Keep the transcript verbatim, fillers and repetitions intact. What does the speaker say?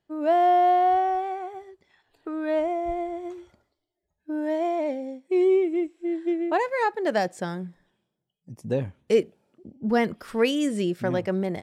red, red, red. Whatever happened to that song? It's there. It went crazy for yeah. like a minute.